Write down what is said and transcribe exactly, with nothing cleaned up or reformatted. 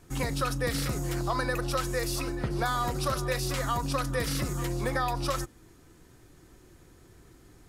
Can't trust that shit. I'ma never trust that shit. Nah, I don't trust that shit. I don't trust that shit. Nigga, I don't trust